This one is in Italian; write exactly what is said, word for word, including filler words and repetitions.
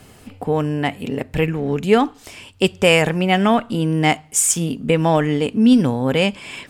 con il preludio e terminano in Si bemolle minore